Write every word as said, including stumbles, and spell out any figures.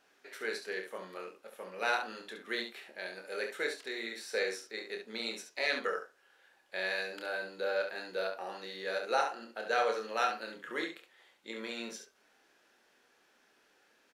Electricity from, uh, from Latin to Greek, and electricity says it, it means amber. And, and, uh, and uh, on the uh, Latin, uh, that was in Latin and Greek, it means